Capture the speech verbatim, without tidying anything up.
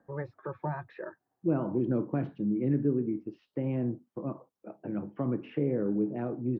risk for fracture. Well, there's no question. The inability to stand from, you know, from a chair without using